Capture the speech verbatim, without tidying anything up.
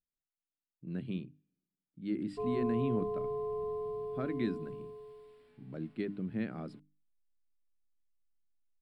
نہیں، یہ اس لیے نہیں ہوتا، ہرگز نہیں، بلکہ تمہیں آزما